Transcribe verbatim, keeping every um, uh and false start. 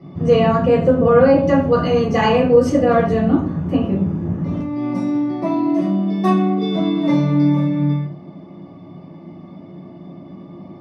যে আমাকে এত বড় একটা জায়গায় পৌঁছে দেওয়ার জন্য। Thank you.